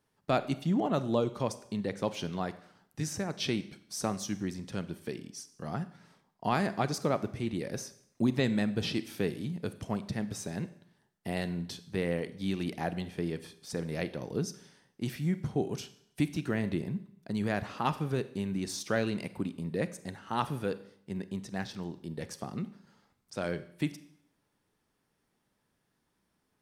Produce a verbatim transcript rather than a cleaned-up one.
But if you want a low-cost index option, like this is how cheap Sunsuper is in terms of fees, right? I, I just got up the P D S with their membership fee of zero point one zero percent and their yearly admin fee of seventy-eight dollars. If you put fifty grand in and you had half of it in the Australian equity index and half of it in the international index fund, so fifty...